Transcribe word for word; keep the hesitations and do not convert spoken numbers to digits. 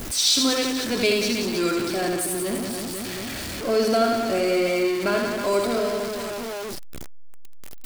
Şımarıklığı bencil buluyorum kendisini. O yüzden ee, ben orada